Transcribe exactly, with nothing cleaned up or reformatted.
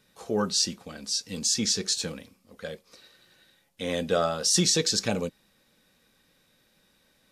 chord sequence in C six tuning, okay? And uh, C six is kind of a